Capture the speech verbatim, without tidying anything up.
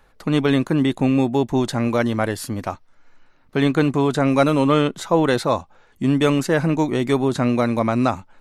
토니 블링컨 미 국무부 부장관이 말했습니다. 블링컨 부장관은 오늘 서울에서 윤병세 한국 외교부 장관과 만나